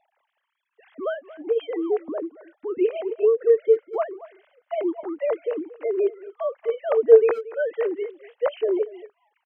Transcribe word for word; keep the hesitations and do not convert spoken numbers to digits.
Most vision movements will be an inclusive one, and converting them is of the elderly inclusion, especially